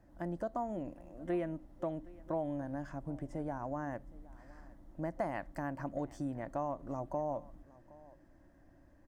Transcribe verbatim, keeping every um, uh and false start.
อันนี้ก็ต้องเรียนตรงๆนะคะคุณพิชยาว่าแม้แต่การทำ โอ ที เนี่ยก็เราก็